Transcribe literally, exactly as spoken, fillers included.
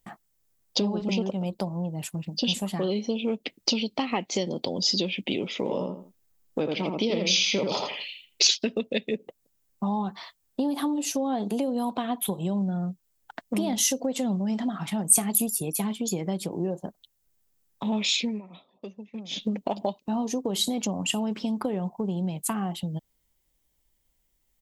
就我不是特别没懂你在说什么。就是我的意思是，就是大件的东西，就是比如说，我也不知道电视之类的。哦，因为他们说六幺八左右呢，嗯、电视柜这种东西，他们好像有家居节，家居节在九月份。哦，是吗？我都不知道。然后如果是那种稍微偏个人护理、美发什么的，